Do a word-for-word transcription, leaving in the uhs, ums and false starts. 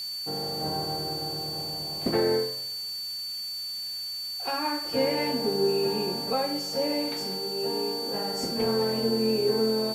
I can't believe what you said to me last night. We were